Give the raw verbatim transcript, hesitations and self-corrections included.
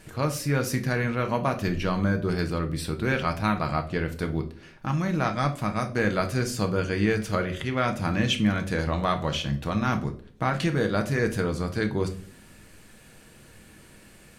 سیاسی ترین رقابت جام دو هزار و بیست و دو قطر لقب گرفته بود، اما این لقب فقط به علت سابقه تاریخی و تنش میان تهران و واشنگتن نبود، بلکه به علت اعتراضات گست...